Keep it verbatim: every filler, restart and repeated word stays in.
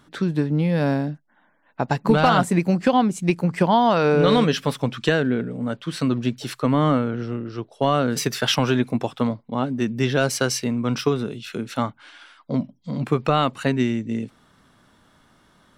tous devenus... Euh... Ah, pas copains, bah, hein, c'est des concurrents, mais c'est des concurrents... Euh... Non, non, mais je pense qu'en tout cas, le, le, on a tous un objectif commun, euh, je, je crois, c'est de faire changer les comportements. Voilà, d- déjà, ça, c'est une bonne chose. Il faut, enfin, on ne peut pas, après, des, des...